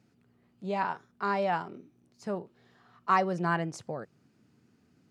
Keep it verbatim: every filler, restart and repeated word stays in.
Yeah, I, um, so I was not in sport.